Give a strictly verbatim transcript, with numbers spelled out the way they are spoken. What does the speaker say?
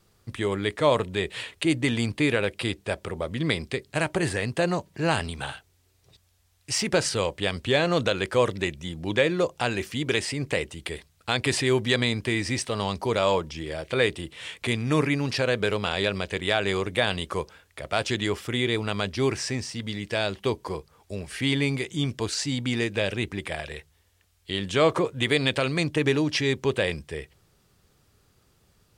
Le corde che dell'intera racchetta probabilmente rappresentano l'anima. Si passò pian piano dalle corde di budello alle fibre sintetiche, anche se ovviamente esistono ancora oggi atleti che non rinuncerebbero mai al materiale organico, capace di offrire una maggior sensibilità al tocco, un feeling impossibile da replicare. Il gioco divenne talmente veloce e potente